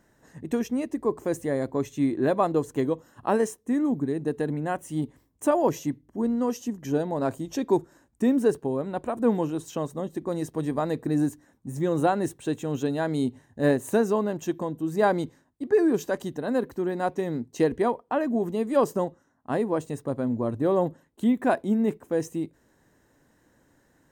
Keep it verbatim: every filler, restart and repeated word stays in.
I to już nie tylko kwestia jakości Lewandowskiego, ale stylu gry, determinacji, całości, płynności w grze Monachijczyków. Tym zespołem naprawdę może wstrząsnąć tylko niespodziewany kryzys związany z przeciążeniami e, sezonem czy kontuzjami. I był już taki trener, który na tym cierpiał, ale głównie wiosną, a i właśnie z Pepem Guardiolą kilka innych kwestii